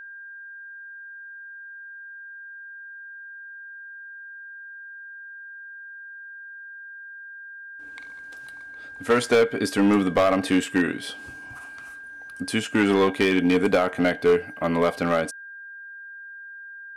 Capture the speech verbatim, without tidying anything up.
The first step is to remove the bottom two screws. The two screws are located near the dot connector on the left and right side.